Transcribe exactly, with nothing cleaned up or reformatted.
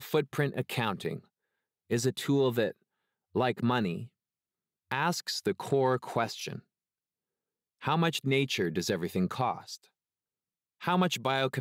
footprint accounting is a tool that, like money, asks the core question: how much nature does everything cost? How much biocapacity